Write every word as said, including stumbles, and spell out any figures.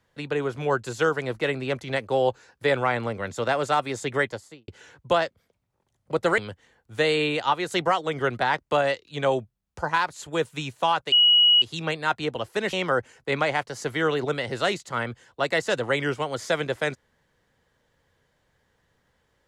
Anybody was more deserving of getting the empty net goal than Ryan Lindgren. So that was obviously great to see. But with the they obviously brought Lindgren back, but, you know, perhaps with the thought that he might not be able to finish the game or they might have to severely limit his ice time. Like I said, the Rangers went with seven defense.